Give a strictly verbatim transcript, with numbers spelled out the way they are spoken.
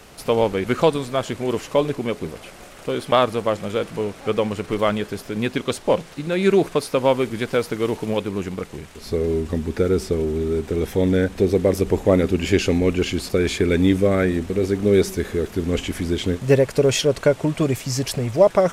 stołowej, wychodząc z naszych murów szkolnych, umiał pływać. To jest bardzo ważna rzecz, bo wiadomo, że pływanie to jest nie tylko sport. No i ruch podstawowy, gdzie teraz tego ruchu młodym ludziom brakuje. Są komputery, są telefony. To za bardzo pochłania tu dzisiejszą młodzież i staje się leniwa i rezygnuje z tych aktywności fizycznych. Dyrektor Ośrodka Kultury Fizycznej w Łapach